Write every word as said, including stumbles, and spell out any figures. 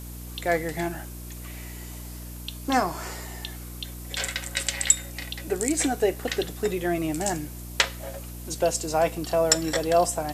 Geiger counter. Now, the reason that they put the depleted uranium in, as best as I can tell or anybody else that I